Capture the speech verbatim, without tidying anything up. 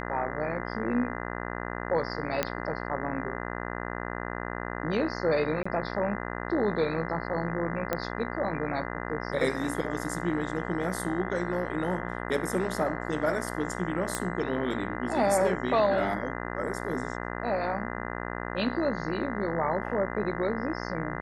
Tava aqui. Pô, se o médico tá te falando isso, ele não tá te falando tudo, ele não tá falando, não tá te explicando, né? Porque se... É, ele diz pra você simplesmente não comer açúcar e não, e não. E a pessoa não sabe que tem várias coisas que viram açúcar no organismo, inclusive é, cerveja, álcool, várias coisas. É. Inclusive, o álcool é perigosíssimo.